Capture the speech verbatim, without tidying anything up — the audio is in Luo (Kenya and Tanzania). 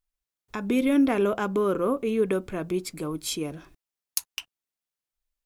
Abiriyo ndalo aboro iyudo prabich gi auchiel.